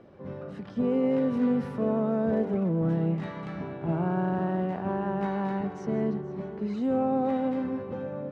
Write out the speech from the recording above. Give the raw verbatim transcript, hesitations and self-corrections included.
Forgive me for the way I acted, 'cause you're